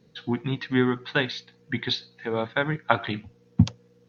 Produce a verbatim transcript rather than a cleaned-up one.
would need to be replaced because they were very ugly.